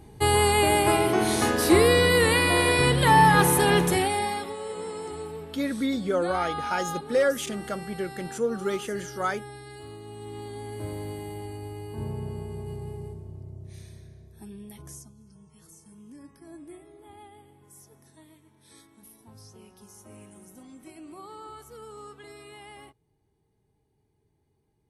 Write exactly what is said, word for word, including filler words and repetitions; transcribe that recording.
Kirby, you're right. Has the players and computer controlled racers right? Un accent dont personne ne connaît les secrets. Un français qui s'élance dans des mots oubliés.